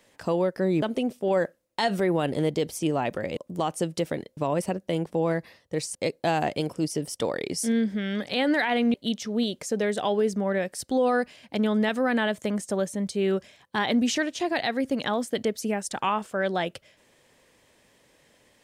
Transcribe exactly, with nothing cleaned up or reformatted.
coworker, something for everyone in the Dipsea library. Lots of different, I've always had a thing for there's uh, inclusive stories. Mm-hmm. And they're adding each week. So there's always more to explore and you'll never run out of things to listen to. Uh, and be sure to check out everything else that Dipsea has to offer, like